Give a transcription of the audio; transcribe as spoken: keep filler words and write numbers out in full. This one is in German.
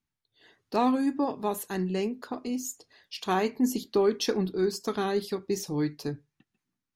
Darüber, was ein Lenker ist, streiten sich Deutsche und Österreicher bis heute.